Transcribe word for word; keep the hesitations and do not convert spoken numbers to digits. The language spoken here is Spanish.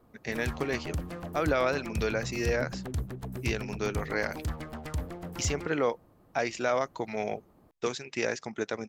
en el colegio, hablaba del mundo de las ideas y del mundo de lo real. Y siempre lo aislaba como dos entidades completamente